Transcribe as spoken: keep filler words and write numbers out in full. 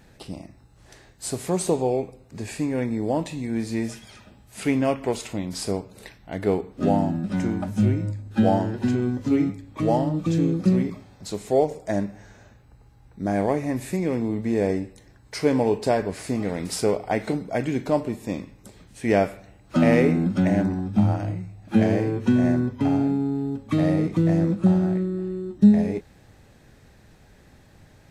can. So first of all, the fingering you want to use is three note per string. So I go one, two, three, one, two, three, one, two, three, and so forth. And my right hand fingering will be a tremolo type of fingering. So I, com I do the complete thing. So you have A, M, I, A, M, I, A, M, I, A.